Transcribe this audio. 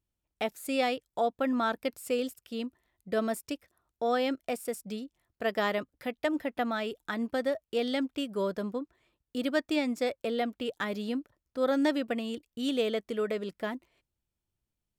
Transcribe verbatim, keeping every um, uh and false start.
F C I open market sale scheme domestic (O M S S D) പ്രകാരം ഘട്ടം ഘട്ടമായി അൻപത് L M T ഗോതമ്പും ഇരുപത്തിഅഞ്ച് L M T അരിയും തുറന്ന വിപണിയിൽ ഈ ലേലത്തിലൂടെ വിൽക്കാൻ